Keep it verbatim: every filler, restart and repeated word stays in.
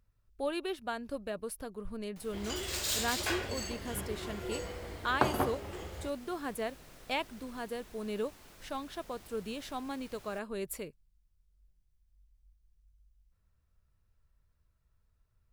পরিবেশ বান্ধব ব্যবস্থা গ্রহণের জন্য রাঁচি ও দীঘা স্টেশনকে আইএসও চোদ্দো হাজার এক দুহাজার পনেরো শংসাপত্র দিয়ে সম্মানিত করা হয়েছে।